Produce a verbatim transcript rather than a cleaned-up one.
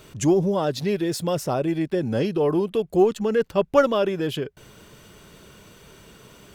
જો હું આજની રેસમાં સારી રીતે નહીં દોડું તો કોચ મને થપ્પડ મારી દેશે.